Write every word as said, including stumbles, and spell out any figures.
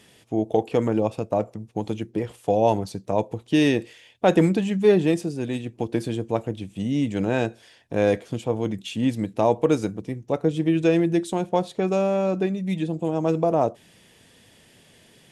Tipo, qual que é o melhor setup por conta de performance e tal, porque ah, tem muitas divergências ali de potência de placa de vídeo, né? É, questão de favoritismo e tal. Por exemplo, tem placas de vídeo da A M D que são mais fortes que as da, da Nvidia, são também mais baratas.